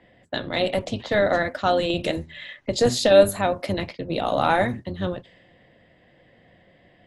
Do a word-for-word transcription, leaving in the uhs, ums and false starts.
them, right? A teacher or a colleague, and it just shows how connected we all are and how much